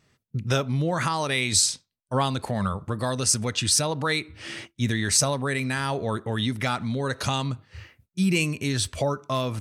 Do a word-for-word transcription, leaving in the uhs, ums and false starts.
the more holidays around the corner, regardless of what you celebrate, either you're celebrating now or, or you've got more to come. Eating is part of